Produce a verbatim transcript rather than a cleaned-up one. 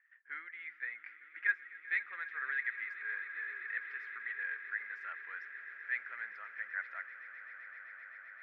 Who do you think, because Ben Clemens wrote a really good piece, the, the impetus for me to bring this up was Ben Clemens on Fangraphs dot com.